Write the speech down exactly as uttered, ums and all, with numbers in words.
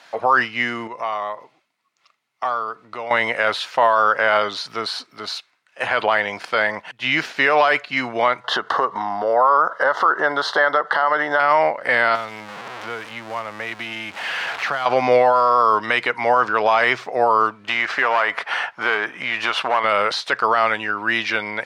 where you uh, are going as far as this this headlining thing. Do you feel like you want to put more effort into stand-up comedy now, and that you want to maybe travel more or make it more of your life, or do you feel like that you just want to stick around in your region